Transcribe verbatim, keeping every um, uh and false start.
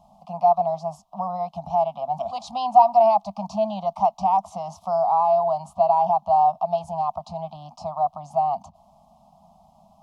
governors is we're very competitive, and which means I'm going to have to continue to cut taxes for Iowans that I have the amazing opportunity to represent.